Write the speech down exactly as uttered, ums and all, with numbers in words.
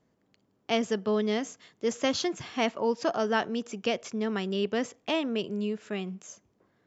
As a bonus, the sessions have also allowed me to get to know my neighbours and make new friends